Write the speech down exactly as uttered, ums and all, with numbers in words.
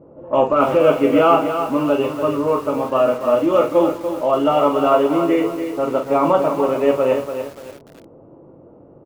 او په اخره کې بیا موږ د خپل ورور ته مبارکبادي ورکوو او الله رب العالمین دې تر د قیامته پورې دې پرې